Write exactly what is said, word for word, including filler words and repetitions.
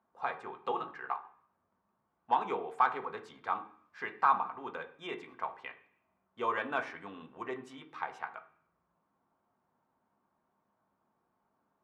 快就都能知道。网友发给我的几张是大马路的夜景照片，有人呢使用无人机拍下的。